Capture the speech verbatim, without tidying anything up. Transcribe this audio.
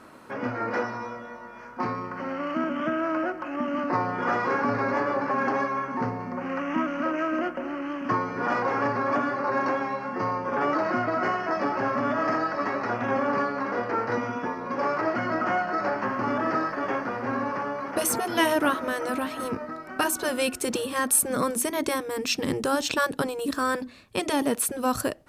Bismillahirrahmanirrahim. Was bewegte die Herzen und Sinne der Menschen in Deutschland und in Iran in der letzten Woche?